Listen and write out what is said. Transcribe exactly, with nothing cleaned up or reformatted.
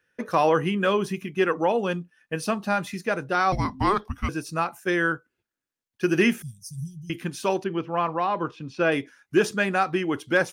caller, he knows he could get it rolling, and sometimes he's got to dial it back because it's not fair to the defense. He'd be consulting with Ron Roberts and say, this may not be what's best